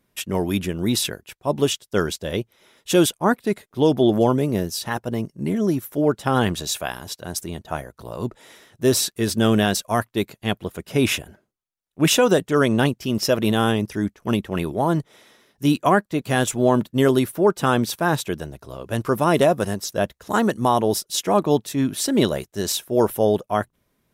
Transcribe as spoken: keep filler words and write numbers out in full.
Norwegian research published Thursday shows Arctic global warming is happening nearly four times as fast as the entire globe. This is known as Arctic amplification. We show that during nineteen seventy-nine through twenty twenty-one, the Arctic has warmed nearly four times faster than the globe and provide evidence that climate models struggle to simulate this fourfold Arctic.